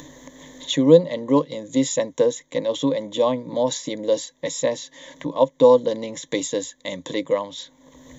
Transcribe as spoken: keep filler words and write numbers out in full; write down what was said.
Children enrolled in these centres can also enjoy more seamless access to outdoor learning spaces and playgrounds.